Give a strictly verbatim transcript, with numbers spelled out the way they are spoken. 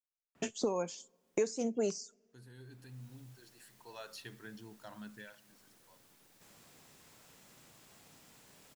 pessoas. Eu sinto isso. Pois é, eu tenho muitas dificuldades sempre em deslocar-me até às mesas de voto.